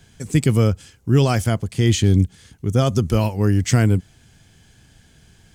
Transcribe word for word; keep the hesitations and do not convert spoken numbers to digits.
Think of a real life application without the belt where you're trying to